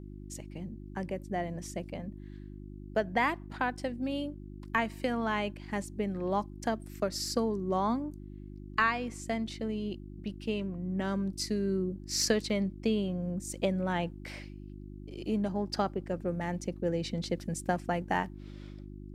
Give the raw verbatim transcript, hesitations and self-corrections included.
second. I'll get to that in a second. But that part of me, I feel like has been locked up for so long. I essentially became numb to certain things in like in the whole topic of romantic relationships and stuff like that.